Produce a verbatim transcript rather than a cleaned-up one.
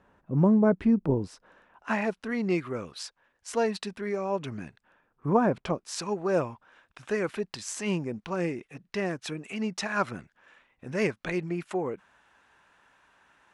Among my pupils, I have three Negroes, slaves to three aldermen, who I have taught so well that they are fit to sing and play at dance or in any tavern, and they have paid me for it.